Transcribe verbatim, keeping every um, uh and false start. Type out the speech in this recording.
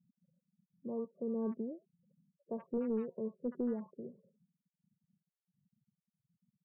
motonabe, sashimi, or sukiyaki.